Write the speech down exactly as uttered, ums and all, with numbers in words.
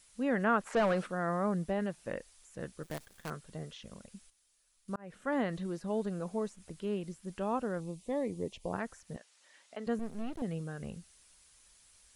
"We are not selling for our own benefit," said Rebecca confidentially. "My friend who is holding the horse at the gate is the daughter of a very rich blacksmith, and doesn't need any money."